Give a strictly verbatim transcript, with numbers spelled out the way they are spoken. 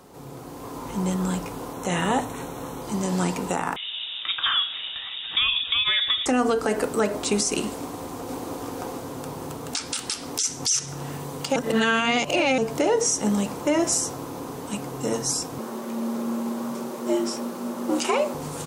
And then like that. And then like that. It's gonna look like like juicy. Okay, and I like this and like this, like this, this. Okay.